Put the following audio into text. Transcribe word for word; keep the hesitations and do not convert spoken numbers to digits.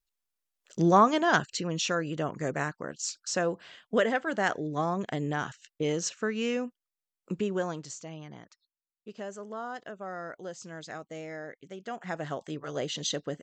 long enough to ensure you don't go backwards. So whatever that long enough is for you, be willing to stay in it. Because a lot of our listeners out there, they don't have a healthy relationship with